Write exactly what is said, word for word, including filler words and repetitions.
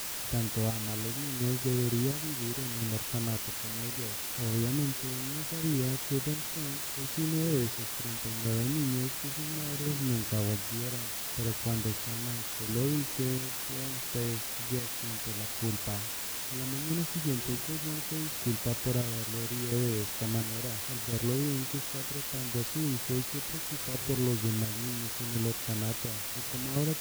tanto Ana Lewines debería vivir en un orfanato como yo. Obviamente no sabía que Benson es uno de esos treinta y nueve niños que sus madres nunca volvieron, pero cuando Samantha lo dice, entonces ya siente la culpa. A la mañana siguiente, John se disculpa por haberlo herido de esta manera, al verlo bien que está tratando a su hijo y se preocupa por los demás niños en el orfanato. Y como ahora